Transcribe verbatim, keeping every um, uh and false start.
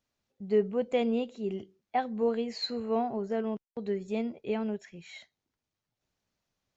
De botanique, il herborise souvent aux alentours de Vienne et en Autriche.